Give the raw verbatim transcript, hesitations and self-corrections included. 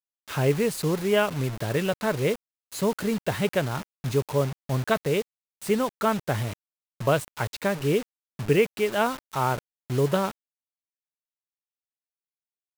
Highway ᱥᱳᱨ ᱨᱮᱭᱟᱜ ᱢᱤᱫ ᱫᱟᱨᱮ ᱞᱟᱛᱟᱨ ᱨᱮ ᱥᱚᱠ ᱨᱤᱧ ᱛᱟᱦᱮᱸ ᱠᱟᱱᱟ ᱡᱚᱠᱷᱚᱱ ᱚᱱᱠᱟᱛᱮ ᱥᱮᱱᱚᱜ ᱠᱟᱱ ᱛᱟᱦᱮᱸ ᱵᱟᱥ ᱟᱪᱠᱟ ᱜᱮᱭ ᱵᱨᱮᱠ ᱠᱮᱫᱼᱟ ᱟᱨ ᱞᱚᱫᱟ ᱾